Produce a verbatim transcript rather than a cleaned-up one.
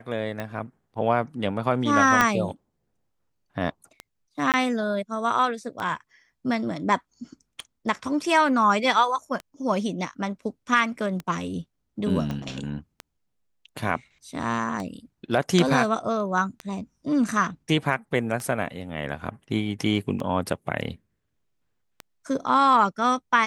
เลยนะครับเพราะว่ายังไม่ค่อยมีใชนักท่องเที่ยว่ฮะใช่เลยเพราะว่าอ้อรู้สึกว่ามันเหมือนแบบนักท่องเที่ยวน้อยด้วยอ้อว่าหัวหัวหินอ่ะมันพลุกพล่านเกินไปด้อืวยมครับใช่แล้วที่ก็เลพักยว่าเออวางแผนอืมค่ะ ที่พักเป็นลักษณะยังไงล่ะครับที่ที่คุณออจะไปคืออ้อก็ไป